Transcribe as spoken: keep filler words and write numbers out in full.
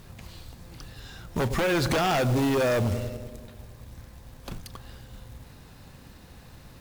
Well, praise God. The um,